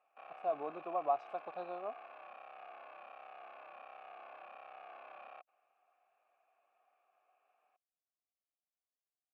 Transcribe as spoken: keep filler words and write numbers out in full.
আচ্ছা বন্ধু, তোমার বাসাটা কোথায় যেন?